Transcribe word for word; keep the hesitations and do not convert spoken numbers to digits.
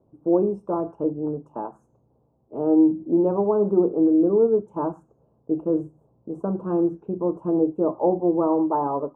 before you start taking the test. And you never want to do it in the middle of the test, because you sometimes people tend to feel overwhelmed by all the